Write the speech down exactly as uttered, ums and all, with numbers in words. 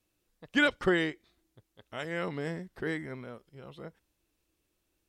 Get up, Craig. I am, man. Craig, and uh, you know what I'm saying?